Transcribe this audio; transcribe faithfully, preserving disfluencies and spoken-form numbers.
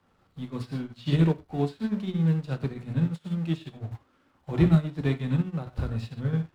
이것을 지혜롭고 슬기 있는 자들에게는 숨기시고 어린아이들에게는 나타내심을